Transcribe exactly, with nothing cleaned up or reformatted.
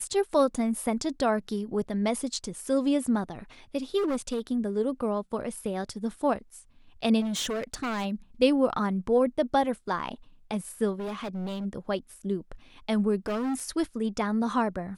Mister Fulton sent a darky with a message to Sylvia's mother that he was taking the little girl for a sail to the forts, and in a short time they were on board the Butterfly, as Sylvia had named the white sloop, and were going swiftly down the harbor.